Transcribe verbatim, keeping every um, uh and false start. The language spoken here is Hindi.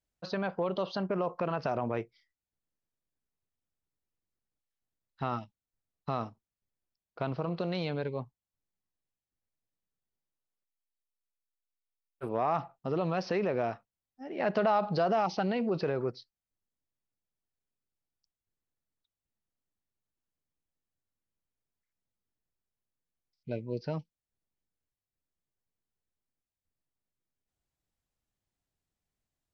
से मैं फोर्थ ऑप्शन पे लॉक करना चाह रहा हूँ भाई। हाँ। हाँ। कंफर्म तो नहीं है मेरे को। वाह, मतलब मैं सही लगा। अरे यार, थोड़ा आप ज्यादा आसान नहीं पूछ रहे हो कुछ। लग पूछो।